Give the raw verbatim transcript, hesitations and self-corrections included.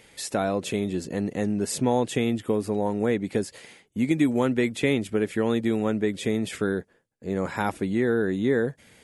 style changes. And, and the small change goes a long way, because you can do one big change, but if you're only doing one big change for, you know, half a year or a year,